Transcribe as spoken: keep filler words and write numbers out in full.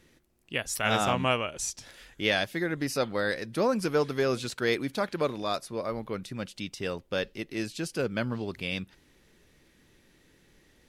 Yes, that is um, on my list. Yeah, I figured it'd be somewhere. Dwellings of Eldervale is just great. We've talked about it a lot, so I won't go into too much detail, but it is just a memorable game.